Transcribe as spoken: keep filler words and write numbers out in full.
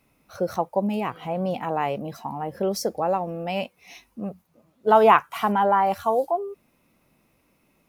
คือเขาก็ไม่อยากให้มีอะไรมีของอะไรคือรู้สึกว่าเราไม่เราอยากทำอะไรเขาก็